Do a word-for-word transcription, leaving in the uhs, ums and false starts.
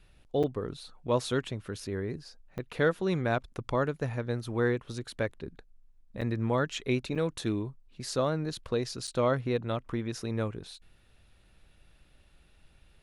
Olbers, while searching for Ceres, had carefully mapped the part of the heavens where it was expected, and in March eighteen oh two he saw in this place a star he had not previously noticed.